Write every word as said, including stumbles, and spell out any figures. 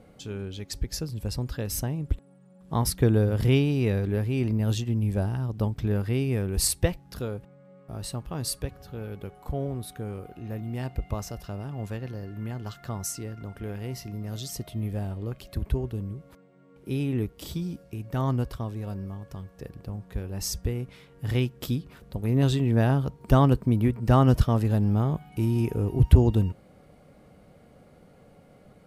Je, j'explique ça d'une façon très simple. En ce que le Ré, euh, le Ré est l'énergie de l'univers, donc le Ré, euh, le spectre, euh, si on prend un spectre de cône, ce que la lumière peut passer à travers, on verrait la lumière de l'arc-en-ciel. Donc le Ré, c'est l'énergie de cet univers-là qui est autour de nous. Et le Ki est dans notre environnement en tant que tel. Donc euh, l'aspect Ré-Ki, donc l'énergie de l'univers dans notre milieu, dans notre environnement et euh, autour de nous.